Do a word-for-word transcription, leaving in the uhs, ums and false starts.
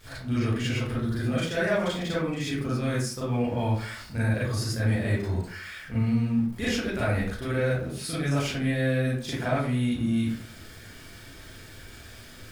Dużo piszesz o produktywności, a ja właśnie chciałbym dzisiaj porozmawiać z Tobą o ekosystemie Apple. Pierwsze pytanie, które w sumie zawsze mnie ciekawi i